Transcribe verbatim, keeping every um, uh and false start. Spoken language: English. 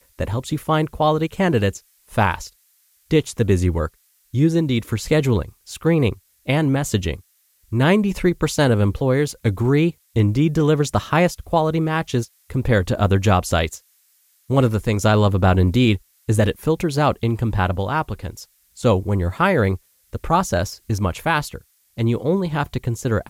that helps you find quality candidates fast. Ditch the busy work. Use Indeed for scheduling, screening, and messaging. ninety-three percent of employers agree Indeed delivers the highest quality matches compared to other job sites. One of the things I love about Indeed is that it filters out incompatible applicants. So when you're hiring, the process is much faster, and you only have to consider